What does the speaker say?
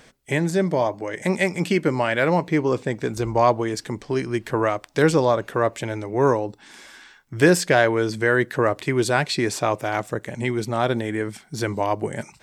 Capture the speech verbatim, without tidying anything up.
in Zimbabwe, and, and, and keep in mind, I don't want people to think that Zimbabwe is completely corrupt. There's a lot of corruption in the world. This guy was very corrupt. He was actually a South African. He was not a native Zimbabwean.